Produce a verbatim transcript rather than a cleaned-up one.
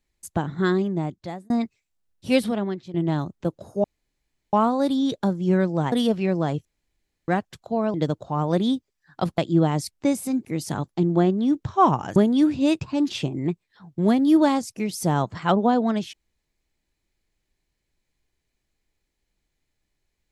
behind that doesn't. Here's what I want you to know. The quality of your life, quality of your life, direct correlation to the quality of that you ask this in yourself. And when you pause, when you hit tension, when you ask yourself, how do I want to